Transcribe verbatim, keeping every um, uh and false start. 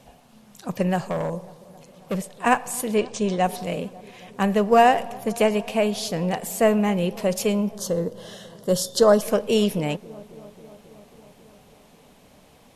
up in the hall. It was absolutely lovely. And the work, the dedication that so many put into this joyful evening.